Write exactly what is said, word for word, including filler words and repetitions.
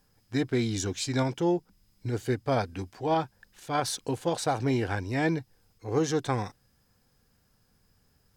des pays occidentaux ne fait pas de poids face aux forces armées iraniennes, rejetant